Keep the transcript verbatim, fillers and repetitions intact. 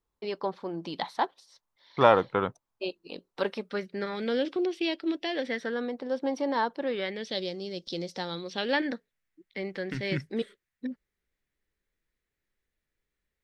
medio confundida, ¿sabes? Claro, claro. Eh, porque pues no, no los conocía como tal, o sea, solamente los mencionaba, pero yo ya no sabía ni de quién estábamos hablando. Entonces, mi